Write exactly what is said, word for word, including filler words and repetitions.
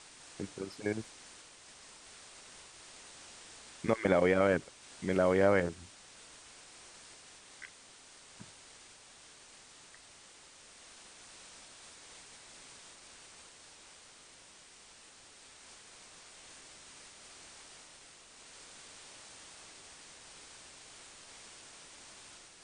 Entonces, no, me la voy a ver, me la voy a ver.